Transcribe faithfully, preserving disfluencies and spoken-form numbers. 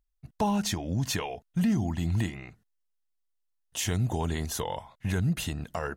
八九五九六零零。全国连锁人品耳